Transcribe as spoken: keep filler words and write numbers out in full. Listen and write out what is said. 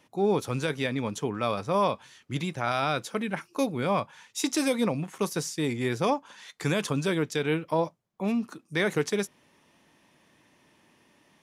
고 전자기한이 원초 올라와서 미리 다 처리를 한 거고요. 실제적인 업무 프로세스에 의해서 그날 전자결제를 어, 음, 그 내가 결제를 했